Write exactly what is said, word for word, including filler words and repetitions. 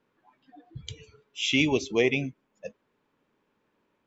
She was waiting at